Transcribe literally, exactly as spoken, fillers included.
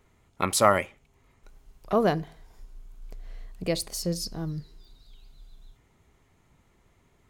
I'm sorry. Well then, I guess this is, um...